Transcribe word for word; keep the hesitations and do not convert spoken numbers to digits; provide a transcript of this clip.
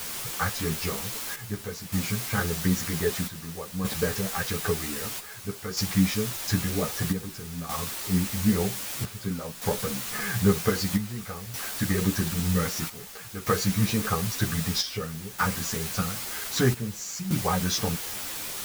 at your job. The persecution trying to basically get you to be what much better at your career. The persecution to be what to be able to love, you know, to love properly. The persecution comes to be able to be merciful. The persecution comes to be discerning at the same time. So you can see why the storm